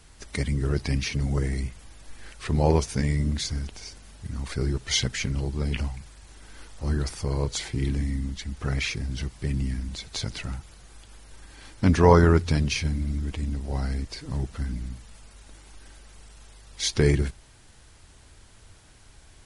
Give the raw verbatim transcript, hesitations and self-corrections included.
getting your attention away from all the things that, you know, fill your perception all day long. All your thoughts, feelings, impressions, opinions, et cetera. And draw your attention within the wide, open state of